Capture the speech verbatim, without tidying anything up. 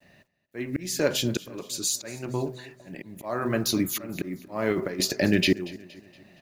They research and develop sustainable and environmentally friendly bio-based energy.